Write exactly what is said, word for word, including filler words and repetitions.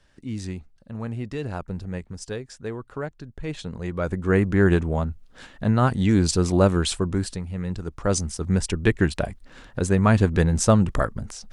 easy, and when he did happen to make mistakes, they were corrected patiently by the gray-bearded one, and not used as levers for boosting him into the presence of Mister Bickersdyke, as they might have been in some departments.